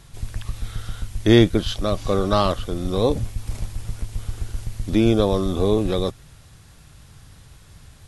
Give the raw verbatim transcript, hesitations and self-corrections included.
हे कृष्ण करुणा सिंधु दीनबंधु जगत